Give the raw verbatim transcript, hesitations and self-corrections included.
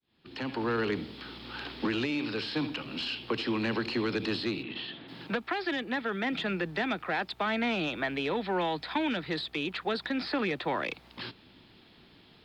Temporarily relieve the symptoms, but you will never cure the disease. The president never mentioned the Democrats by name, and the overall tone of his speech was conciliatory.